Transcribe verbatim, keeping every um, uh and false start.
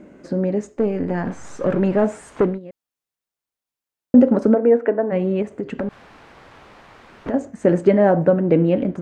resumir, este, las hormigas de miel, como son hormigas que andan ahí este, chupando, se les llena el abdomen de miel, entonces